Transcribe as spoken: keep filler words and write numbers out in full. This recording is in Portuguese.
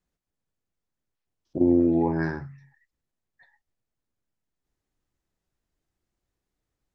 O, é,